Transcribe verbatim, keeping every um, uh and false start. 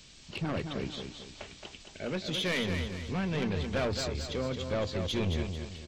Characters. Uh, Mister Shane, my name is Velsey, George Velsey Junior